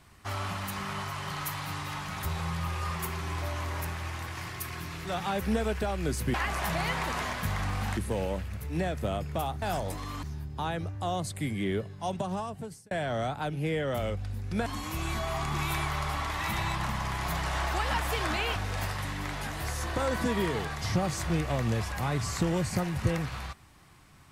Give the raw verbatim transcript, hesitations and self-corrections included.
Look, I've never done this before. Never, but hell, I'm asking you, on behalf of Sarah and Hero... Wala si me. Both of you, trust me on this. I saw something